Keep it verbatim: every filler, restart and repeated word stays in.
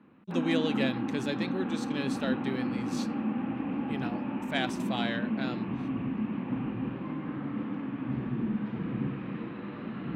the wheel again, because I think we're just going to start doing these, you know, fast fire. Um,